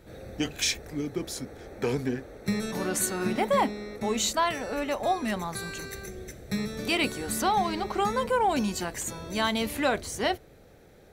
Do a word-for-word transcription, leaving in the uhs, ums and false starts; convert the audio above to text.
Yakışıklı adamsın. Daha ne? Orası öyle de o işler öyle olmuyor Mazlumcuğum. Gerekiyorsa oyunu kuralına göre oynayacaksın. Yani flört ise